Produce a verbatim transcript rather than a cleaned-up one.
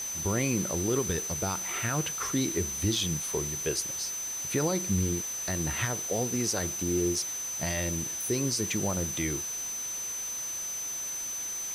brain a little bit about how to create a vision for your business. If you're like me and have all these ideas and things that you want to do,